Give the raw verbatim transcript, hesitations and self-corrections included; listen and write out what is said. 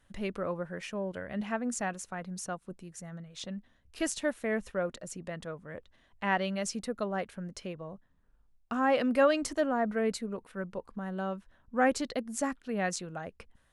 paper over her shoulder, and having satisfied himself with the examination, kissed her fair throat as he bent over it, adding, as he took a light from the table, "I am going to the library to look for a book, my love. Write it exactly as you like."